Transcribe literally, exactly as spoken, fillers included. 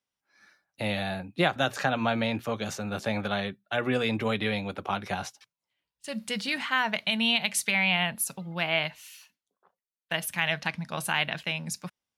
And yeah, that's kind of my main focus and the thing that I, I really enjoy doing with the podcast. So did you have any experience with this kind of technical side of things before?